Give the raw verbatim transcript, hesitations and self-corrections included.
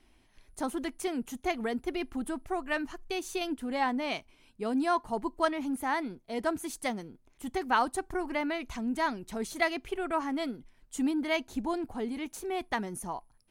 저소득층 주택 렌트비 보조 프로그램 확대 시행 조례안에 연이어 거부권을 행사한 애덤스 시장은 주택 바우처 프로그램을 당장 절실하게 필요로 하는 주민들의 기본 권리를 침해했다면서